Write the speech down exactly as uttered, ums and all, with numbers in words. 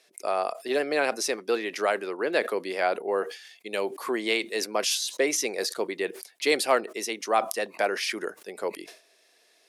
uh, you may not have the same ability to drive to the rim that Kobe had, or, you know, create as much spacing as Kobe did. James Harden is a drop dead better shooter than Kobe.